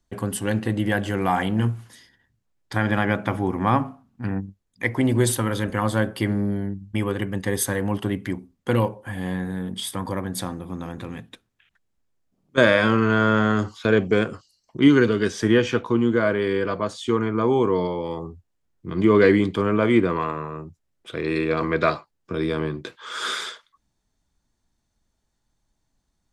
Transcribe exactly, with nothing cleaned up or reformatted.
consulente di viaggi online tramite una piattaforma. mm, E quindi questo per esempio è una cosa che mm, mi potrebbe interessare molto di più, però eh, ci sto ancora pensando fondamentalmente. Beh, è un, eh, sarebbe... Io credo che se riesci a coniugare la passione e il lavoro, non dico che hai vinto nella vita, ma sei a metà praticamente.